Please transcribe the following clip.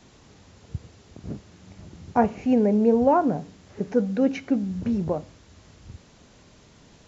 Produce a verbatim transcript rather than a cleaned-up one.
афина милана это дочка биба